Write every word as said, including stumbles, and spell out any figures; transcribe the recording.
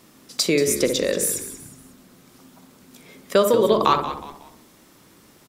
two stitches. Feels a little awkward.